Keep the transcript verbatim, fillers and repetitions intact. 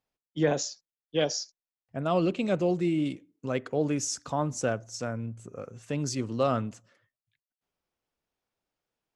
Yes. Yes. And now looking at all the, like all these concepts and uh, things you've learned,